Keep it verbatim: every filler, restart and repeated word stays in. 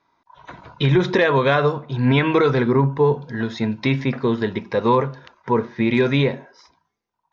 Ilustre abogado y miembro del grupo Los Científicos del dictador Porfirio Díaz.